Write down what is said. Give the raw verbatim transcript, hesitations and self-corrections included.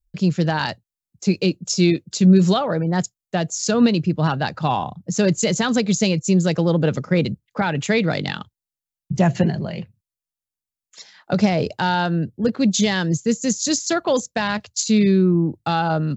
looking for that to to to move lower. I mean, that's that's so many people have that call. So it's, it sounds like you're saying it seems like a little bit of a crowded crowded trade right now. Definitely. Okay. Um, Liquid Gems. This this just circles back to um,